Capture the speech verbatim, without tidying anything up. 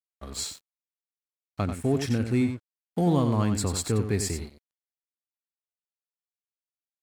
Unfortunately, all our lines are still busy.